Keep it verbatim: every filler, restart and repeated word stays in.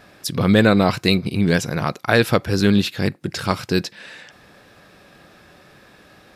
über Männer nachdenken, irgendwie als eine Art Alpha-Persönlichkeit betrachtet.